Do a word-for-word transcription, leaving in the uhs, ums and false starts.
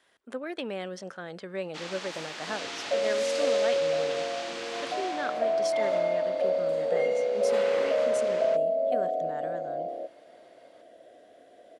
The worthy man was inclined to ring and deliver them at the house, for there was still a light in the room, but he did not like disturbing the other people in their beds, and so very considerately he left the matter alone.